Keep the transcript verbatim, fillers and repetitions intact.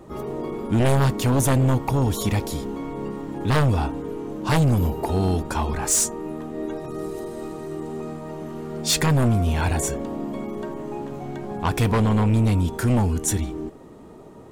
宇野は狂然の弧を開き、蘭はハイノの香を香らす。鹿のみにあらず、あけぼのの峰に雲移り、